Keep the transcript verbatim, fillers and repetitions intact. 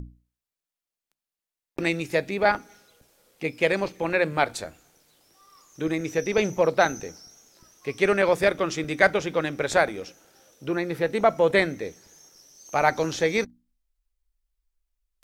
Una iniciativa que queremos poner en marcha, de una iniciativa importante, que quiero negociar con sindicatos y con empresarios, de una iniciativa potente para conseguir